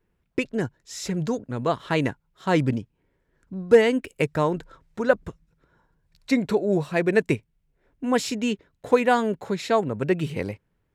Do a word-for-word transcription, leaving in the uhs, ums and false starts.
ꯄꯤꯛꯅ ꯁꯦꯝꯗꯣꯛꯅꯕ ꯍꯥꯏꯅ ꯍꯥꯏꯕꯅꯤ꯫ ꯕꯦꯡꯛ ꯑꯦꯀꯥꯎꯟꯠ ꯄꯨꯂꯞ ꯆꯤꯡꯊꯣꯛꯎ ꯍꯥꯏꯕ ꯅꯠꯇꯦ! ꯃꯁꯤꯗꯤ ꯈꯣꯏꯔꯥꯡ-ꯈꯣꯏꯁꯥꯎꯅꯕꯗꯒꯤ ꯍꯦꯜꯂꯦ꯫